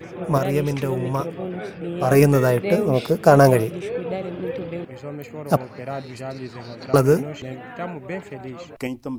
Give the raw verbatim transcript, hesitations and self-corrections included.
മറിയമിൻ്റെ ഉമ്മ പറയുന്നതായിട്ട് നമുക്ക് കാണാൻ കഴിയും. അത്